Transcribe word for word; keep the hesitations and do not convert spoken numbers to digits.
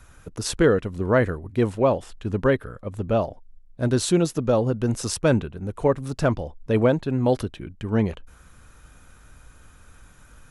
that the spirit of the writer would give wealth to the breaker of the bell. And as soon as the bell had been suspended in the court of the temple, they went in multitude to ring it.